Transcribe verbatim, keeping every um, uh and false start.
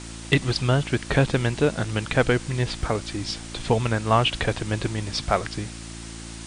It was merged with Kerteminde and Munkebo municipalities to form an enlarged Kerteminde municipality.